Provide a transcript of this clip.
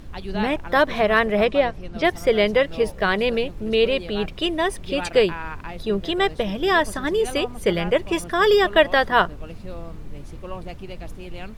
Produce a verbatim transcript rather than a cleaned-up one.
मैं तब हैरान रह गया जब सिलेंडर खिसकाने में मेरे पीठ की नस खिंच गई, क्योंकि मैं पहले आसानी से सिलेंडर खिसका लिया करता था।